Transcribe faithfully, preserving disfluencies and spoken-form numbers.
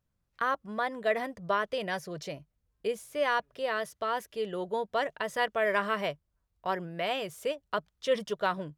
आप मनगढ़ंत बातें न सोचें। इससे आपके आसपास के लोगों पर असर पड़ रहा है और मैं इससे अब चिढ़ चुका हूँ।